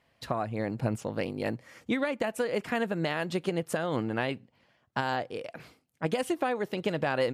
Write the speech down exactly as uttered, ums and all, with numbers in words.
taught here in Pennsylvania. And you're right, that's a, a kind of a magic in its own. And I, uh, I guess if I were thinking about it,